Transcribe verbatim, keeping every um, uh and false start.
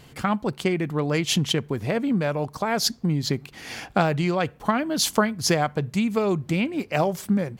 complicated relationship with heavy metal, classic music? Uh, do you like Primus, Frank Zappa, Devo, Danny Elfman,